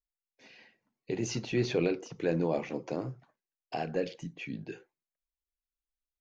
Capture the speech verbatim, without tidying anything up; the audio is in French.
Elle est située sur l'Altiplano argentin, à d'altitude.